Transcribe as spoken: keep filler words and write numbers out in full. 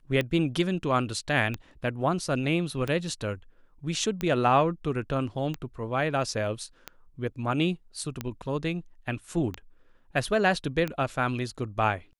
We had been given to understand that once our names were registered, we should be allowed to return home to provide ourselves with money, suitable clothing, and food, as well as to bid our families goodbye.